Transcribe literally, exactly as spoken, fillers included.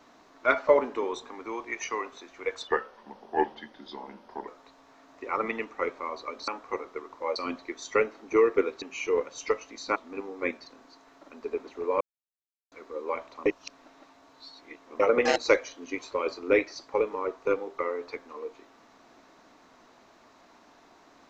Our folding doors come with all the assurances you would expect from a quality design product. The aluminium profiles are a design product that requires design to give strength and durability to ensure a structurally sound, minimal maintenance, and delivers reliable over a lifetime. The aluminium sections utilise the latest polyimide thermal barrier technology.